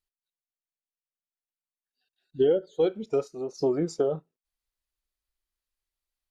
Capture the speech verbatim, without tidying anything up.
Ja, es freut mich, dass du das so siehst, ja.